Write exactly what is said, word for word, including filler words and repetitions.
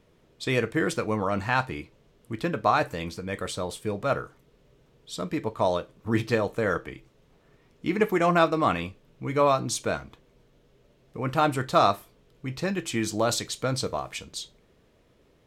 See, it appears that when we're unhappy, we tend to buy things that make ourselves feel better. Some people call it retail therapy. Even if we don't have the money, we go out and spend. But when times are tough, we tend to choose less expensive options.